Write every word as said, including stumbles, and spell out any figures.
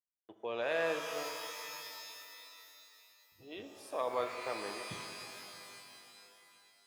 do colégio e só basicamente.